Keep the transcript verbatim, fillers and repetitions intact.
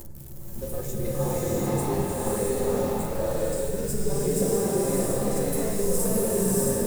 The first to be